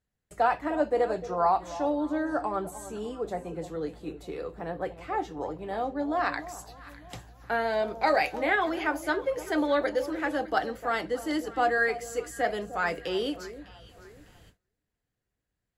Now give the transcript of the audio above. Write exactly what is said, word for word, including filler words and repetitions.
It's got kind of a bit of a drop shoulder on C, which I think is really cute too. Kind of like casual, you know, relaxed. Um, all right, now we have something similar, but this one has a button front. This is Butterick six seven five eight.